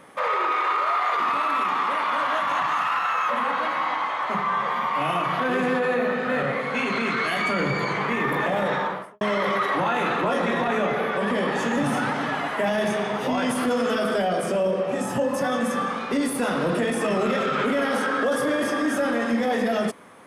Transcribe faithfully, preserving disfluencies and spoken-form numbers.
Okay, so we're gonna, we're gonna ask what's famous in Isan, and you guys gotta